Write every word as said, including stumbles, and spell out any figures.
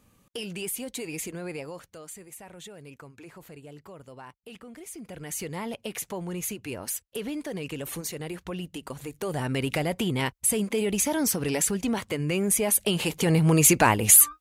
El dieciocho y diecinueve de agosto se desarrolló en el Complejo Ferial Córdoba el Congreso Internacional Expo Municipios, evento en el que los funcionarios políticos de toda América Latina se interiorizaron sobre las últimas tendencias en gestiones municipales.